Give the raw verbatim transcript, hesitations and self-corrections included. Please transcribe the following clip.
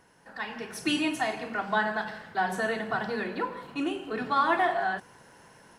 Kind experience ആയിരിക്കും റംബാൻ എന്ന Lal sir എന്നെ പറഞ്ഞു കഴിഞ്ഞു. ഇനി ഒരുപാട്